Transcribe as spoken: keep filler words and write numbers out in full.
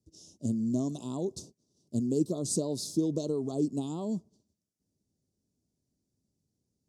and numb out and make ourselves feel better right now,